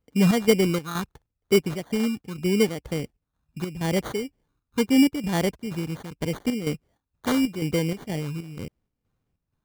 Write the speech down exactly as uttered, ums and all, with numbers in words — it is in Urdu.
مہذب اللغات ایک ضخیم اردو لغت ہے جو بھارت سے حکومت بھارت کی زیر سرپرستی میں کئی جلدوں میں شائع ہوئی ہے۔